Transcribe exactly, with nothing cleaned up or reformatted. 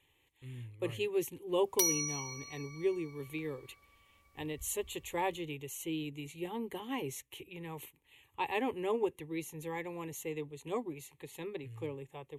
Mm, but right. he was locally known and really revered. And it's such a tragedy to see these young guys, you know, I, I don't know what the reasons are. I don't want to say there was no reason, because somebody mm. clearly thought there